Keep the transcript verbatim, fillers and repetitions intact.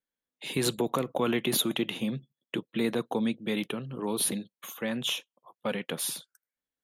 His vocal quality suited him to play the comic baritone roles in French operettas.